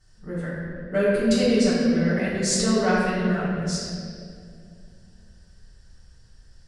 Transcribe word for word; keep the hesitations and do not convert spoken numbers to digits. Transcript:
River. Road continues up the river and is still rough and mountainous.